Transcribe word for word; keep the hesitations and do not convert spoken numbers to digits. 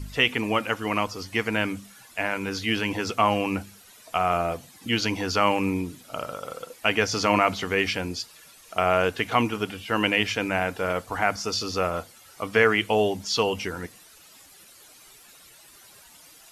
taken what everyone else has given him and is using his own, uh, using his own, uh, I guess, his own observations uh, to come to the determination that uh, perhaps this is a, a very old soldier.